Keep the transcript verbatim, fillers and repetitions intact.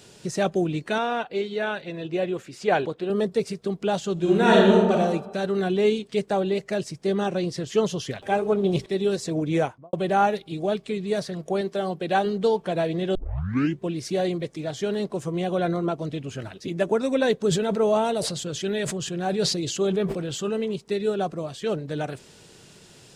que sea publicada ella en el diario oficial. Posteriormente existe un plazo de un año para dictar una ley que establezca el sistema de reinserción social. Cargo el Ministerio de Seguridad. Va a operar igual que hoy día se encuentran operando Carabineros y Policía de Investigación en conformidad con la norma constitucional. Sí, de acuerdo con la disposición aprobada, las asociaciones de funcionarios se disuelven por el solo ministerio de la aprobación de la reforma.